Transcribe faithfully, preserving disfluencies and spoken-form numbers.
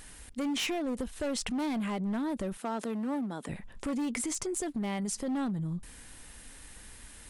Then surely the first man had neither father nor mother, for the existence of man is phenomenal.